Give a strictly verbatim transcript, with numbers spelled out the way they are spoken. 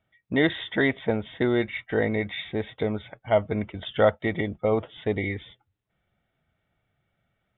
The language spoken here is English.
New streets and sewage drainage systems have been constructed in both cities.